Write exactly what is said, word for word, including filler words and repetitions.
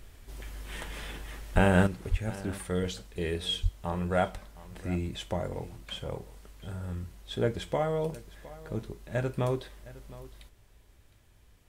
And what you have to do first is unwrap the spiral. So um, select the spiral, go to edit mode,